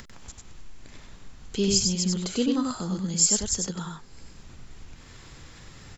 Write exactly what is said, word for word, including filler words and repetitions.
песни из мультфильма холодное сердце два